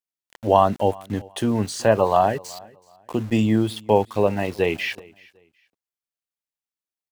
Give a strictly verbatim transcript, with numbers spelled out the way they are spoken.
One of Neptune's satellites could be used for colonization.